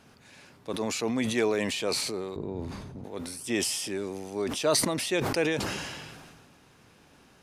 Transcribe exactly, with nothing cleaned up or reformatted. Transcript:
Потому что мы делаем сейчас вот здесь в частном секторе.